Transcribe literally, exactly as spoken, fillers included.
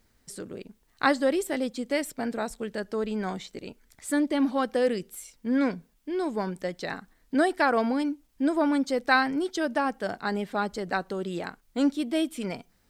Aș dori să le citesc pentru ascultătorii noștri. Suntem hotărâți. Nu, nu vom tăcea. Noi, ca români, nu vom înceta niciodată a ne face datoria. Închideți-ne!